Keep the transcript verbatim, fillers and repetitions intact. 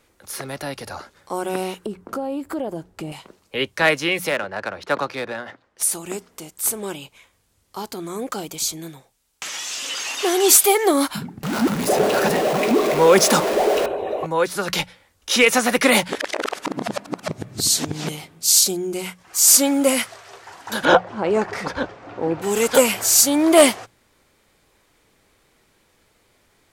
冷たいけど。あれ、一回いくらだっけ？一回人生の中の一呼吸分。それってつまりあと何回で死ぬの？何してんの？あの水の中でもう一度もう一度だけ消えさせてくれ。死んで死んで死んで早く溺れて死んで。